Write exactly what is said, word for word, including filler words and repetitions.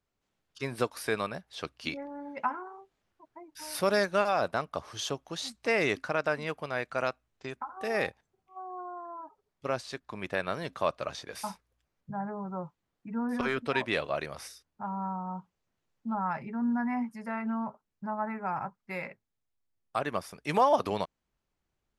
金属製のね、食へ器。え、ああ、はいはい。それがなんか腐食うんして体に良くないからって言っあて、あ、プラスチックみたいなのに変わったらしいであ、す。なるほど。いろいろそういうトリと、ビアがあります。ああ、まあ、いろんなね、時代の流れがあって、ありますね。今はどうなん